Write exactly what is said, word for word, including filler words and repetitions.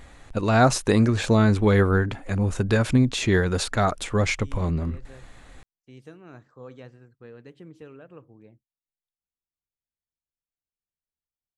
At last the English lines wavered, and with a deafening cheer the Scots rushed upon them. Sí, son unas joyas esos juegos. De hecho, en mi celular lo jugué.